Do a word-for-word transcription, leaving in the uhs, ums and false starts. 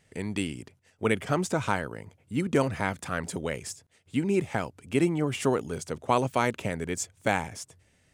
Indeed. When it comes to hiring, you don't have time to waste. You need help getting your short list of qualified candidates fast.